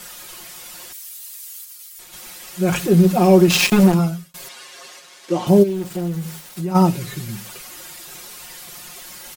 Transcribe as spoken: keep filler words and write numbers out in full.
werd in het oude China de hal van Jade genoemd.